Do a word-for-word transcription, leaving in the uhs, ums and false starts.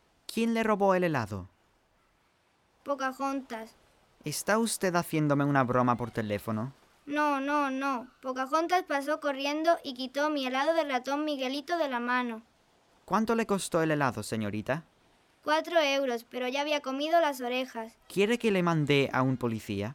¿Quién le robó el helado? Pocahontas. ¿Está usted haciéndome una broma por teléfono? No, no, no. Pocahontas pasó corriendo y quitó mi helado del ratón Miguelito de la mano. ¿Cuánto le costó el helado, señorita? Cuatro euros, pero ya había comido las orejas. ¿Quiere que le mande a un policía?